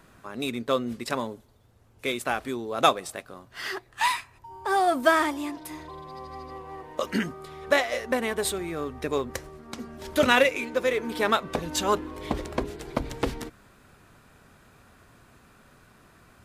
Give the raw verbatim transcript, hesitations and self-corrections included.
Ma Nidington, diciamo che sta più ad ovest, ecco. Oh, Valiant. Oh, beh, bene, adesso io devo tornare, il dovere mi chiama, perciò